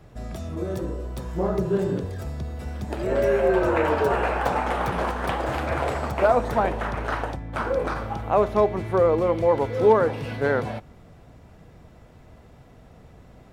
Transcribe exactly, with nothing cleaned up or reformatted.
Martin Zinger. That was my... I was hoping for a little more of a flourish there.